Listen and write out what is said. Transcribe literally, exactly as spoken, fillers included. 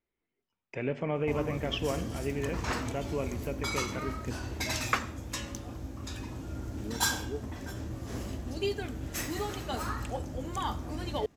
Telefono dei baten kasuan, adibidez, datua litzateke elkarrizketa. 우리들 그러니까 어, 엄마 그러니까